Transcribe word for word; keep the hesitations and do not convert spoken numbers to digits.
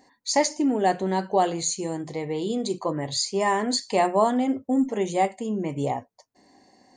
S'ha estimulat una coalició entre veïns i comerciants que abonen un projecte immediat.